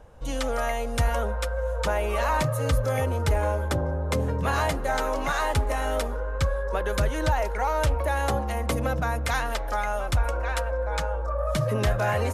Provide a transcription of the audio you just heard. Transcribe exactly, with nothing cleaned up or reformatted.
You right now, my heart is burning down. Man down, man down. Whatever you like, run down, empty my bank account. Never